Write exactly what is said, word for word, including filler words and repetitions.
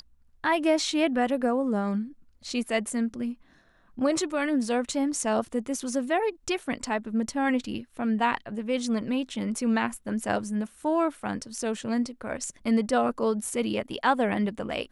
"I guess she had better go alone," she said simply. Winterbourne observed to himself that this was a very different type of maternity from that of the vigilant matrons who massed themselves in the forefront of social intercourse in the dark old city at the other end of the lake.